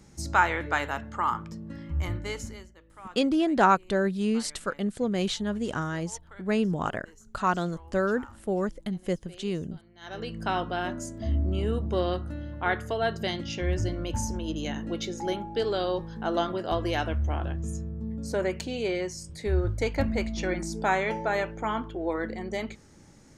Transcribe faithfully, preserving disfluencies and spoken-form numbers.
inspired by that prompt. And this is the product Indian doctor used for inflammation of the eyes rainwater, caught on the third, fourth, and fifth of June. Natalie Kalbach's new book, Artful Adventures in Mixed Media, which is linked below along with all the other products. So the key is to take a picture inspired by a prompt word and then